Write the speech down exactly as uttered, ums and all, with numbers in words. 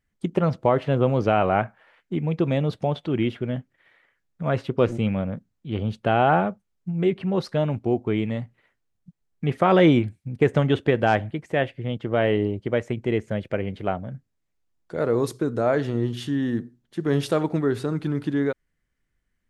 Que transporte nós vamos usar lá? E muito menos ponto turístico, né? Mas, tipo Sim. assim, mano, e a gente tá meio que moscando um pouco aí, né? Me fala aí, em questão de hospedagem, o que que você acha que a gente vai, que vai ser interessante pra gente lá, mano? Cara, hospedagem, a gente, tipo, a gente tava conversando que não queria